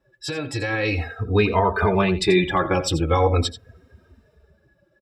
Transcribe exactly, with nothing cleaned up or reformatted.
So today we are going to talk about some developments